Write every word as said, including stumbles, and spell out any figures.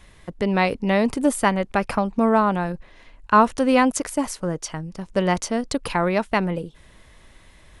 had been made known to the Senate by Count Morano after the unsuccessful attempt of the latter to carry off Emily.